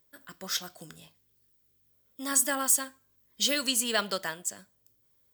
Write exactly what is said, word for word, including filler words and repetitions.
a pošla ku mne. Nazdala sa, že ju vyzývam do tanca.